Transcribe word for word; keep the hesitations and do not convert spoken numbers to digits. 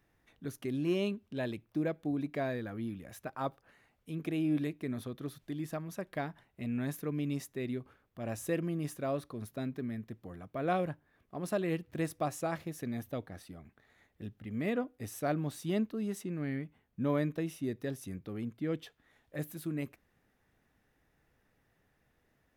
los que leen la lectura pública de la Biblia, esta app increíble que nosotros utilizamos acá en nuestro ministerio para ser ministrados constantemente por la palabra. Vamos a leer tres pasajes en esta ocasión. El primero es Salmo ciento diecinueve, noventa y siete al ciento veintiocho. Este es un